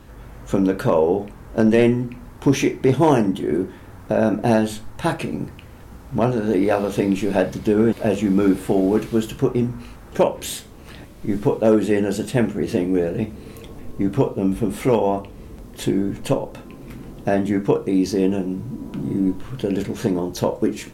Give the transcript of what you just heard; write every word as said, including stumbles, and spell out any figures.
from the coal and then push it behind you um, as packing. One of the other things you had to do as you moved forward was to put in props. You put those in as a temporary thing, really. You put them from floor to top, and you put these in and you put a little thing on top which